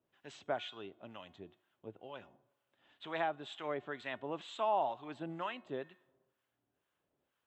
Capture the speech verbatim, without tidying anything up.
especially anointed with oil. So we have the story, for example, of Saul, who was anointed